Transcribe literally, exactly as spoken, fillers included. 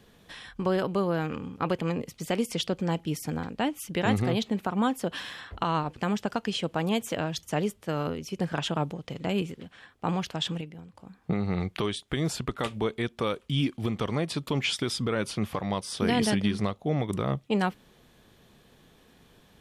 было об этом специалисте что-то написано, да, собирать, угу. конечно, информацию, потому что как еще понять, что специалист действительно хорошо работает, да, и поможет вашему ребенку. Угу. То есть, в принципе, как бы это и в интернете в том числе собирается информация, да, и да, среди да. знакомых, да? И на